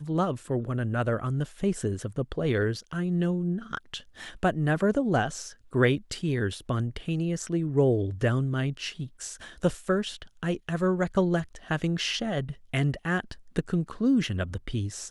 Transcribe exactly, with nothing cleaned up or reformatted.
love for one another on the faces of the players I know not, but nevertheless great tears spontaneously rolled down my cheeks, the first I ever recollect having shed, and at the conclusion of the piece